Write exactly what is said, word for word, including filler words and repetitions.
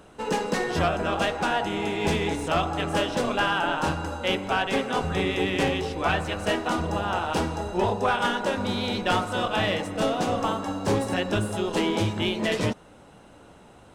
Je n'aurais pas dû sortir ce jour-là, et pas dû non plus choisir cet endroit pour boire un demi dans ce restaurant où cette souris dînait juste.